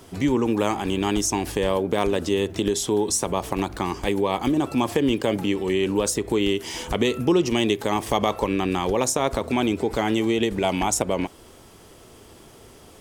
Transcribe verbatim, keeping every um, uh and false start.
bi wolonwula ani naani sanfɛ u bɛ lajɛ teleso saba fana kan ayiwa an bɛna kuma fɛn min kan bi o ye luwaseko ye a bɛ bolo jumɛn de kan faaba kɔnɔna na walasa ka kuma nin ko kan an ye wele bila maa saba ma